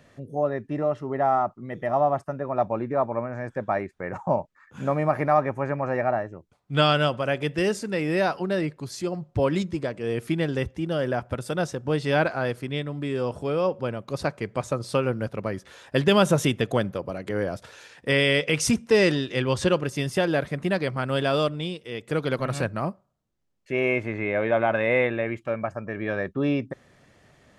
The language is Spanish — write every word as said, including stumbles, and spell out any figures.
un juego de tiros hubiera, me pegaba bastante con la política, por lo menos en este país, pero no me imaginaba que fuésemos a llegar a eso. No, no, para que te des una idea, una discusión política que define el destino de las personas se puede llegar a definir en un videojuego, bueno, cosas que pasan solo en nuestro país. El tema es así, te cuento para que veas. Eh, existe el, el vocero presidencial de Argentina, que es Manuel Adorni, eh, creo que lo conoces, ¿no? Sí, sí, sí, he oído hablar de él, he visto en bastantes vídeos de Twitter.